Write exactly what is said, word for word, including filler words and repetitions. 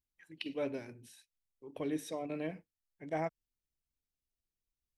Esse aqui guardado. Eu coleciono, né? A garrafa.